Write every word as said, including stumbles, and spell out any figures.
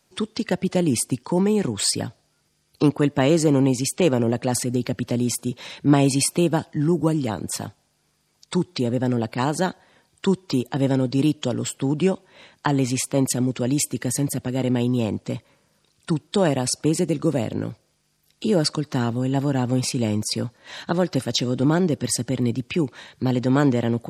tutti capitalisti, come in Russia. In quel paese non esistevano la classe dei capitalisti, ma esisteva l'uguaglianza. Tutti avevano la casa, tutti avevano diritto allo studio, all'esistenza mutualistica senza pagare mai niente. Tutto era a spese del governo. Io ascoltavo e lavoravo in silenzio. A volte facevo domande per saperne di più, ma le domande erano